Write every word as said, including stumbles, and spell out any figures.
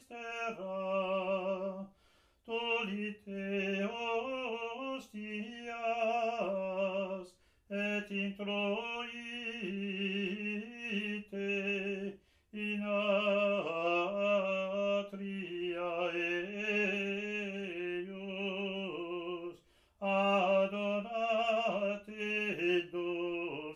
terra, tolite hostias, et introite in atria eius, adonate